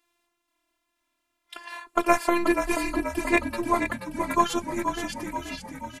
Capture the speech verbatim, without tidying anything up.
But I find it difficult to get to work, because of the